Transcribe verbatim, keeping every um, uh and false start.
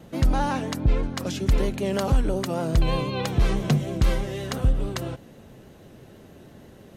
Cause you've taken all over me.